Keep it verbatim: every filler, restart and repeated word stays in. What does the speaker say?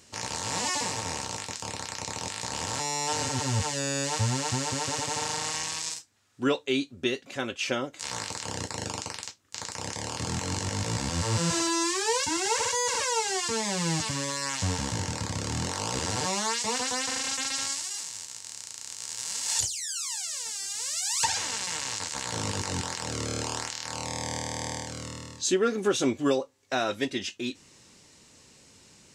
Real eight bit kind of chunk. So you're looking for some real uh, vintage eight